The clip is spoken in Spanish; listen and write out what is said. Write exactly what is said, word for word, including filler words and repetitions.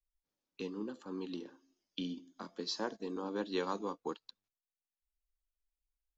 en una familia y, a pesar de no haber llegado a puerto